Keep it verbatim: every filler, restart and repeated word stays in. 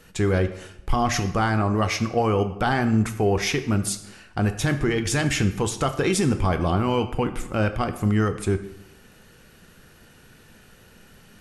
to a partial ban on Russian oil, banned for shipments, and a temporary exemption for stuff that is in the pipeline, oil pipe, uh, pipe from Europe to